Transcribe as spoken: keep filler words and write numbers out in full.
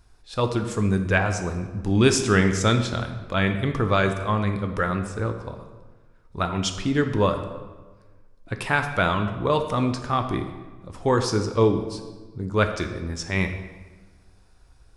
sheltered from the dazzling, blistering sunshine by an improvised awning of brown sailcloth, lounged Peter Blood, a calf-bound, well-thumbed copy of Horace's Odes neglected in his hand.